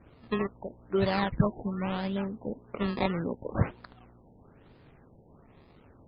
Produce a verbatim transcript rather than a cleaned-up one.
Dura aproximadamente treinta minutos.